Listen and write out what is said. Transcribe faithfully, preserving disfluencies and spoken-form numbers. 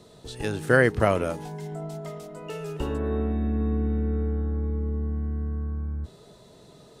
he is very proud of.